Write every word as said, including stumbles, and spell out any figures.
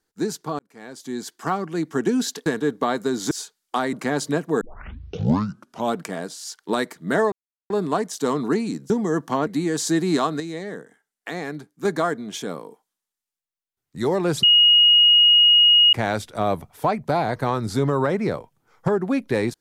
This podcast is proudly produced and edited by the Zidcast Network. Podcasts like Marilyn Lightstone Reads, Zoomer Podia City on the Air, and The Garden Show. You're listening to the cast of Fight Back on Zoomer Radio, heard weekdays